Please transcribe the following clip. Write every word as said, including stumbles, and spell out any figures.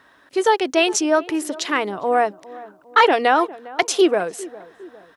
She's like a dainty old piece of china, or a, I don't know, a tea rose.